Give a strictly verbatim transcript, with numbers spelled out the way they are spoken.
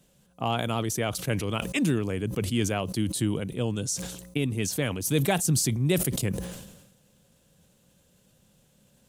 Uh, and obviously Alex Pietrangelo, not injury related, but he is out due to an illness in his family. So they've got some significant